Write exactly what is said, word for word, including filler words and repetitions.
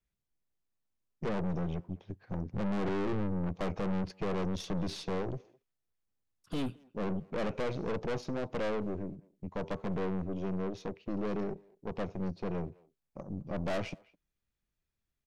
É, mudar é complicado. Eu morei num apartamento que era no subsolo. Sim. Era, era, era próximo à praia do Rio, em Copacabana, no Rio de Janeiro, só que ele era, o apartamento era abaixo